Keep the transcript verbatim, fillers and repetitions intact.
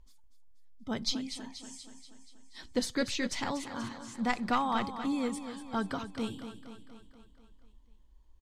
but Jesus. The scripture tells us that God is agape.